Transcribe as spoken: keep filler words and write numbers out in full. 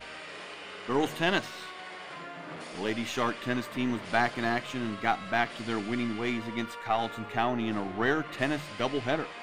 Girls tennis. The Lady Shark tennis team was back in action and got back to their winning ways against Colleton County in a rare tennis doubleheader.